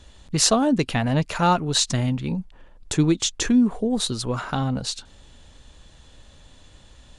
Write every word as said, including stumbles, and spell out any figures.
Beside the cannon a cart was standing, to which two horses were harnessed.